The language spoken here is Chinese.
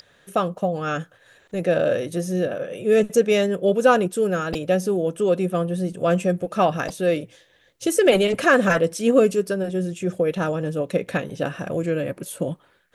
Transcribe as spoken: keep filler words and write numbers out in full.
放空啊。那个就是呃因为这边我不知道你住哪里，但是我住的地方就是完全不靠海，所以其实每年看海的机会就真的就是去回台湾的时候可以看一下海，我觉得也不错。